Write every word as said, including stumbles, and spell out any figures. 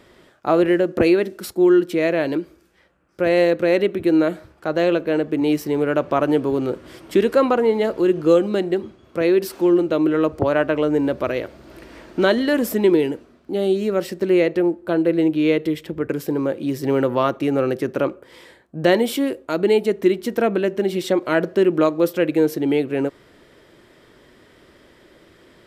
അവരുടെ പ്രൈവറ്റ് സ്കൂളിൽ ചേരാനും പ്രേ പ്രേരിപ്പിക്കുന്ന കഥകളൊക്കെയാണ് പിന്നെ ഈ സിനിമയിലൂടെ പറഞ്ഞു പോകുന്നത്. ചുരുക്കം പറഞ്ഞു കഴിഞ്ഞാൽ ഒരു ഗവൺമെൻറ്റും പ്രൈവറ്റ് സ്കൂളിലും തമ്മിലുള്ള പോരാട്ടങ്ങളെന്ന് തന്നെ പറയാം. നല്ലൊരു സിനിമയാണ്. ഞാൻ ഈ വർഷത്തിൽ ഏറ്റവും കണ്ടതിൽ എനിക്ക് ഏറ്റവും ഇഷ്ടപ്പെട്ടൊരു സിനിമ ഈ സിനിമയാണ് വാത്തി എന്ന് പറയുന്ന ചിത്രം. ധനുഷ് അഭിനയിച്ച തിരുച്ചിത്ര ബലത്തിന് ശേഷം അടുത്തൊരു ബ്ലോക്ക് ബസ്റ്റർ അടിക്കുന്ന സിനിമയൊക്കെയാണ്